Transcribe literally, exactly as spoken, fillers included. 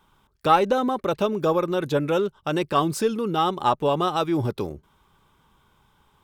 કાયદામાં પ્રથમ governor general અને કાઉન્સિલનું નામ આપવામાં આવ્યું હતું.